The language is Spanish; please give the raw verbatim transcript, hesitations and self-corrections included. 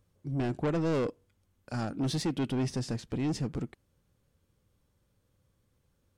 me acuerdo, uh, no sé si tú tuviste esta experiencia, porque